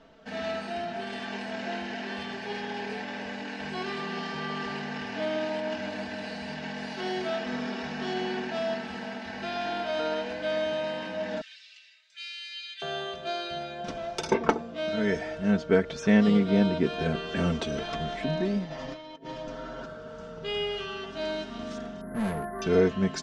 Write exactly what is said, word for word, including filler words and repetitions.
Okay, now it's back to sanding again to get that down to where it should be. Alright, so I've mixed